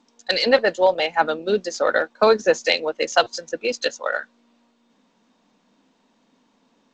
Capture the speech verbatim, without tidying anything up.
An individual may have a mood disorder coexisting with a substance abuse disorder.